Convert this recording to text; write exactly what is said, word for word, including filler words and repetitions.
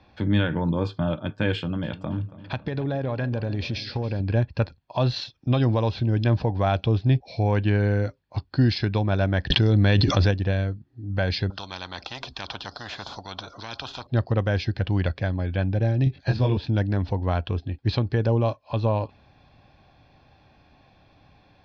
Mire gondolsz, mert teljesen nem értem. Hát például erre a renderelési sorrendre, tehát az nagyon valószínű, hogy nem fog változni, hogy a külső domelemektől megy az egyre belsőbb domelemekig, tehát hogyha a külsőt fogod változtatni, akkor a belsőket újra kell majd renderelni. Ez valószínűleg nem fog változni. Viszont például az a